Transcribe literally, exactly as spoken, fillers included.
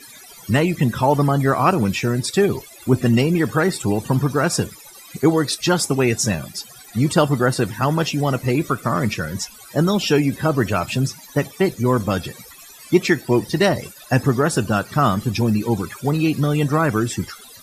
Now you can call them on your auto insurance too with the Name Your Price tool from Progressive. It works just the way it sounds. You tell Progressive how much you want to pay for car insurance, and they'll show you coverage options that fit your budget. Get your quote today at Progressive dot com to join the over twenty-eight million drivers who